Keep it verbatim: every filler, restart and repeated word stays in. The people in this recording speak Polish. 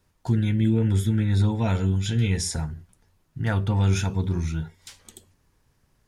Ku niemiłemu zdumieniu zauważył, że nie jest sam. Miał towarzysza podróży.